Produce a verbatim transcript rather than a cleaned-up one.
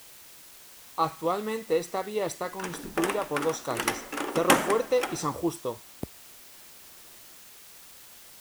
Actualmente esta vía está constituida por dos calles: Cerro Fuerte y San Justo.